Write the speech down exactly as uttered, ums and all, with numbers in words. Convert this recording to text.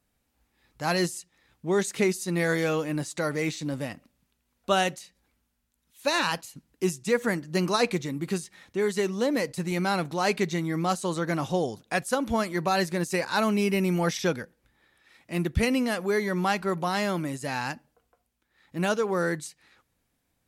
That is worst case scenario in a starvation event. But fat is different than glycogen because there's a limit to the amount of glycogen your muscles are going to hold. At some point, your body's going to say, I don't need any more sugar. And depending on where your microbiome is at, in other words,